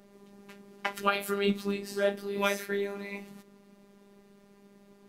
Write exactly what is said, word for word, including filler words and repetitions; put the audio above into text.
White for me, please. Red, please. White for Yoni.